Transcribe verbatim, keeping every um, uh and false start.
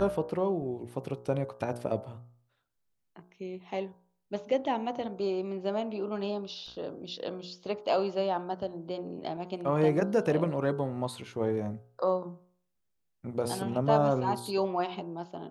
فترة، والفترة التانية كنت قاعد في أبها. اوكي حلو. بس جدة عامة بي- من زمان بيقولوا ان هي مش مش مش ستريكت قوي زي عامة الدين الاماكن اه، هي التانية جدة تقريبا في. قريبة من مصر شوية يعني. اه بس انا رحتها انما بس قعدت الس- يوم واحد مثلا.